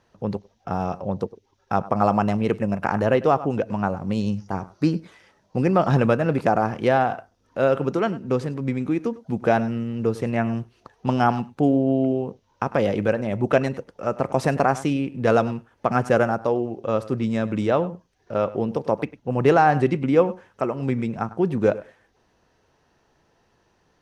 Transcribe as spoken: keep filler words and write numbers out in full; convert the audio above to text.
Untuk uh, untuk uh, pengalaman yang mirip dengan Kak Andara itu aku nggak mengalami, tapi mungkin hambatannya lebih ke arah ya uh, kebetulan dosen pembimbingku itu bukan dosen yang mengampu apa ya ibaratnya ya, bukan yang terkonsentrasi dalam pengajaran atau uh, studinya beliau uh, untuk topik pemodelan. Jadi beliau kalau membimbing aku juga